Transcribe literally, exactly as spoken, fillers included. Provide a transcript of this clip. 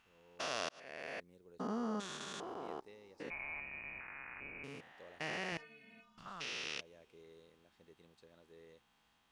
el miércoles siete y así. Todas las ya que la gente tiene muchas ganas de,